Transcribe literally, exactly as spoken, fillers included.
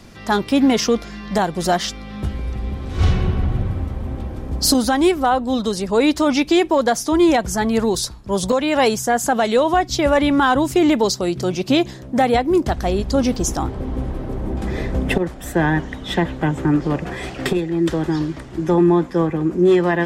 танқид мешуд даргузашт. сӯзанӣ ва гулдӯзиҳои тоҷикӣ бо дастуни як зани рус. рӯзгори раиса савалиёва чевари маъруфи либосҳои тоҷикӣ дар як минтақаи Тоҷикистон. чор писар, шаш фарзанд дорам, келин дорам, домод дорам, невара